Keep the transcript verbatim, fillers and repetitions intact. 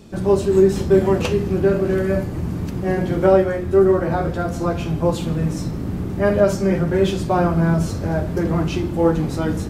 Post-release, the bighorn sheep in the Deadwood area, and to evaluate third-order habitat selection post-release, and estimate herbaceous biomass at bighorn sheep foraging sites.